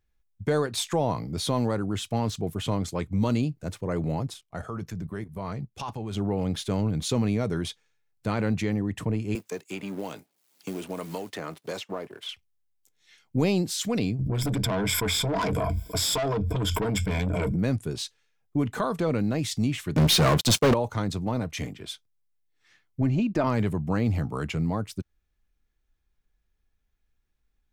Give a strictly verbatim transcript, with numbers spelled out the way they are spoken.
Barrett Strong, the songwriter responsible for songs like Money, That's What I Want, I Heard It Through the Grapevine, Papa Was a Rolling Stone, and so many others, died on January twenty-eighth at eighty-one. He was one of Motown's best writers. Wayne Swinney was the guitarist for Saliva, a solid post-grunge band out of Memphis, who had carved out a nice niche for themselves despite all kinds of lineup changes. When he died of a brain hemorrhage on March the